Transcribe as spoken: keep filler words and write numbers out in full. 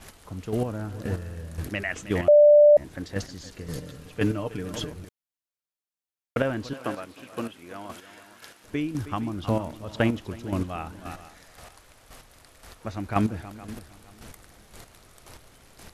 kom til ord der. Øh, men altså, det var en fantastisk øh, spændende oplevelse. Og der var en tidspunkt, var den tyske Bundesliga over benhammernes hår, og træningskulturen var, var som kampe.